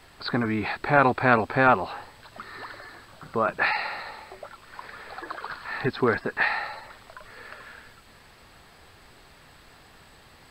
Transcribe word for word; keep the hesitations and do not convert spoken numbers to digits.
it's going to be paddle, paddle, paddle. But it's worth it.